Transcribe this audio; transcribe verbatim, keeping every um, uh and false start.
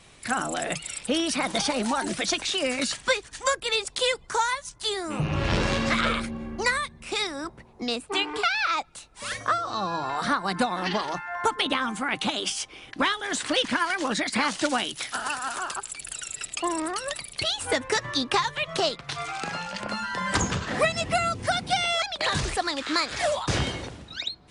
collar. He's had the same one for six years. But look at his cute costume. Ah, not Coop, Mister Cat. Oh, how adorable. Put me down for a case. Growler's flea collar will just have to wait. Uh, uh, piece of cookie-covered cake. Bring a girl cookie! Let me talk to someone with money.